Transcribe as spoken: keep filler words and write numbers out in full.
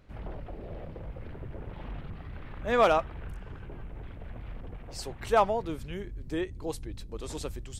Et voilà. Ils sont clairement devenus des grosses putes. Bon, de toute façon, ça fait douze